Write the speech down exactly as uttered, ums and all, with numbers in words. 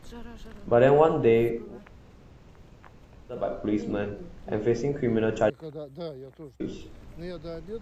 But then one day, by policemen and facing criminal charges.